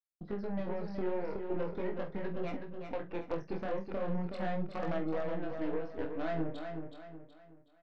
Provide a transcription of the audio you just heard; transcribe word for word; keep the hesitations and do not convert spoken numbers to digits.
Ese es un negocio y lo quieres hacer bien, porque pues tú sabes que hay mucha informalidad en los negocios, ¿no? Hay mucha